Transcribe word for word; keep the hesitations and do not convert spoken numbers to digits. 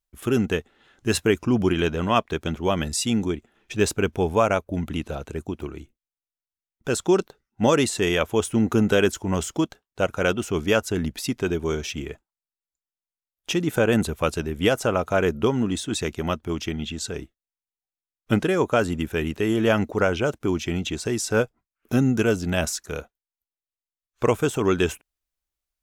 frânte, despre cluburile de noapte pentru oameni singuri și despre povara cumplită a trecutului. Pe scurt, Morrissey a fost un cântăreț cunoscut, dar care a dus o viață lipsită de voioșie. Ce diferență față de viața la care Domnul Iisus i-a chemat pe ucenicii săi! În trei ocazii diferite, el i-a încurajat pe ucenicii săi să îndrăznească. Profesorul de